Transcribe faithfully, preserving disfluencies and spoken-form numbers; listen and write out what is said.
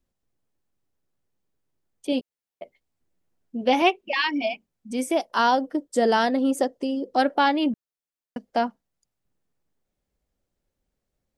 ठीक। वह क्या है जिसे आग जला नहीं सकती और पानी नहीं सकता?